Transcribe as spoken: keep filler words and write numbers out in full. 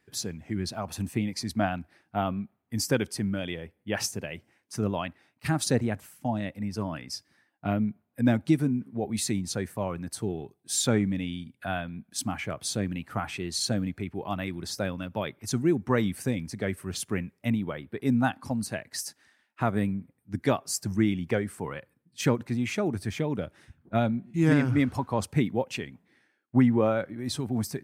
who is Alberton Phoenix's man, um, instead of Tim Merlier yesterday to the line. Cav said he had fire in his eyes. Um, and now, given what we've seen so far in the Tour, so many um, smash-ups, so many crashes, so many people unable to stay on their bike, it's a real brave thing to go for a sprint anyway. But in that context, having the guts to really go for it, because you're shoulder to shoulder. Um, yeah. me, me and Podcast Pete watching, we were we sort of almost t-